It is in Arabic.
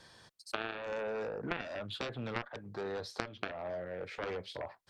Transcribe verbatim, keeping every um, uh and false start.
فلأ، أنا شايف إن الواحد يستمتع شوية بصراحة.